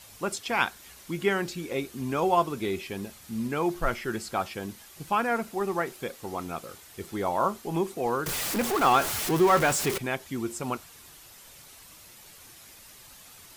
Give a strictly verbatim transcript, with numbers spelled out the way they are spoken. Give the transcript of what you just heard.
Let's chat. We guarantee a no obligation, no pressure discussion to find out if we're the right fit for one another. If we are, we'll move forward. And if we're not, we'll do our best to connect you with someone